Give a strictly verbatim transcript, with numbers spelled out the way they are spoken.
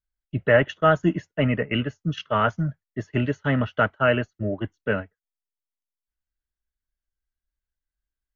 Die Bergstraße ist eine der ältesten Straßen des Hildesheimer Stadtteiles Moritzberg.